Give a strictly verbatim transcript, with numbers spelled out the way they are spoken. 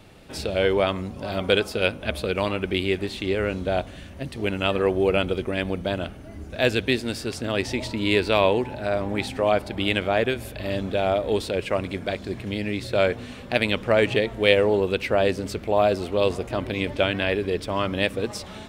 So, um, um, but it's an absolute honour to be here this year and uh, and to win another award under the Grahamwood banner. As a business that's nearly sixty years old, uh, we strive to be innovative and uh, also trying to give back to the community. So having a project where all of the trades and suppliers as well as the company have donated their time and efforts